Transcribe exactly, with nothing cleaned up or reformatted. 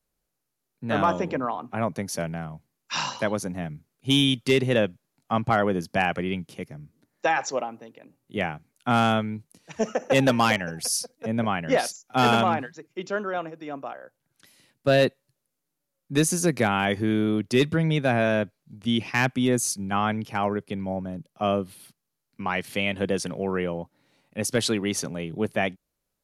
No. Or am I thinking wrong? I don't think so, no. That wasn't him. He did hit a umpire with his bat, but he didn't kick him. That's what I'm thinking. Yeah. Um, in the minors. In the minors. Yes, in um, the minors. He turned around and hit the umpire. But this is a guy who did bring me the the happiest non-Cal Ripken moment of my fanhood as an Oriole, and especially recently with that